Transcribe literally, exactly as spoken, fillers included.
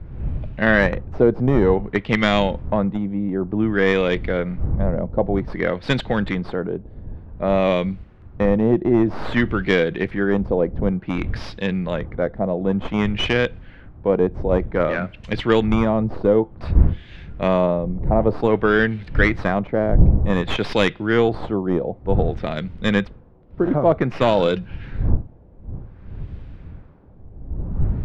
Alright, so it's new. It came out on D V D or Blu-ray like, um, I don't know, a couple weeks ago, since quarantine started. Um, and it is super good if you're into like Twin Peaks and like that kind of Lynchian shit. But it's like, um, yeah. it's real neon-soaked, um, kind of a slow burn, great soundtrack, and it's just like real surreal the whole time. And it's pretty oh. fucking solid.